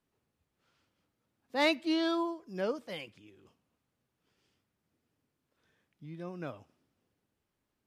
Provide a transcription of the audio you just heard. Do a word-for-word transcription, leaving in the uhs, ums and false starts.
Thank you. No, thank you. You don't know.